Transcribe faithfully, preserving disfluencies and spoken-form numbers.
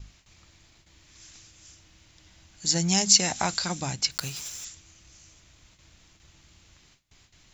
занятия акробатикой